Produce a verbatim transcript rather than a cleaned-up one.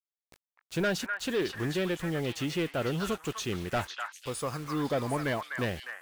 지난 십칠일 문재인 대통령의 지시에 따른 후속 조치입니다. 벌써 한 주가 넘었네요. 네.